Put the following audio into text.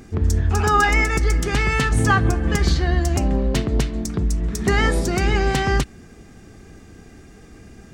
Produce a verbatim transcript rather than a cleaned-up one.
For the way that you give sacrificially.